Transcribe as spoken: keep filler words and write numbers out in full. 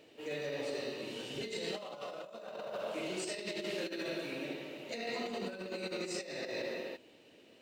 che abbiamo sentito. Invece no, la parola che ti senti tutte le mattine è appunto un bambino che sente.